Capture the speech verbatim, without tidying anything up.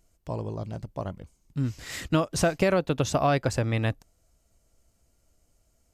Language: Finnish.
palvellaan näitä paremmin. Mm. No sä kerroit jo tuossa aikaisemmin, että